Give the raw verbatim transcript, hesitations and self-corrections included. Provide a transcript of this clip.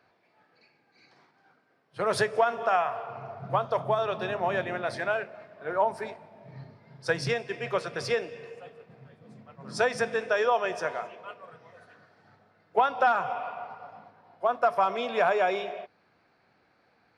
Yo no sé cuánta, cuántos cuadros tenemos hoy a nivel nacional, el ONFI, seiscientos y pico, setecientos. seiscientos setenta y dos me dice acá. ¿Cuántas, cuántas familias hay ahí